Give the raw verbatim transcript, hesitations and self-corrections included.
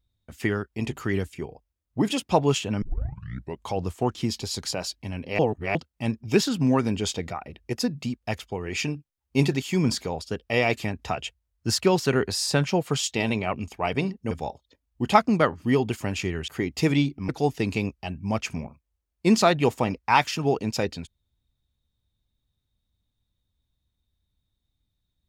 into creative fuel. We've just published an book called The Four Keys to Success in an A I World, and this is more than just a guide. It's a deep exploration into the human skills that A I can't touch, the skills that are essential for standing out and thriving and evolved. We're talking about real differentiators, creativity, critical thinking, and much more. Inside, you'll find actionable insights and